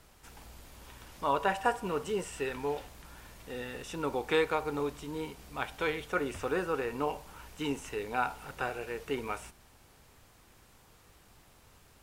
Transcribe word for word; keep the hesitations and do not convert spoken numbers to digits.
まあ、私たちの人生も、えー、主のご計画のうちに、まあ、一人一人それぞれの人生が与えられています。